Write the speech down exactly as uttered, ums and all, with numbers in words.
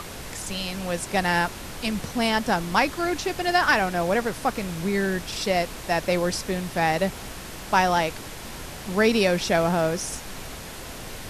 vaccine was gonna implant a microchip into that. I don't know, whatever fucking weird shit that they were spoon-fed by, like, radio show hosts.